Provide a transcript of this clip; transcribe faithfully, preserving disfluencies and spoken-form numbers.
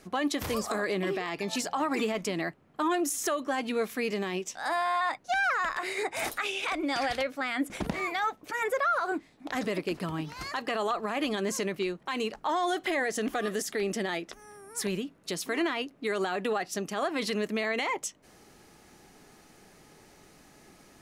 a bunch of things for her in her bag, and she's already had dinner. Oh, I'm so glad you were free tonight. Uh, yeah. I had no other plans. No plans at all. I better get going. I've got a lot riding on this interview. I need all of Paris in front of the screen tonight. Sweetie, just for tonight, you're allowed to watch some television with Marinette.